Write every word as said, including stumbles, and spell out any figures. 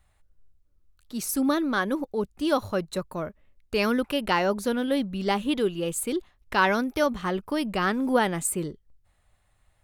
কিছুমান মানুহ অতি অসহ্যকৰ। তেওঁলোকে গায়কজনলৈ বিলাহী দলিয়াইছিল কাৰণ তেওঁ ভালকৈ গান গোৱা নাছিল।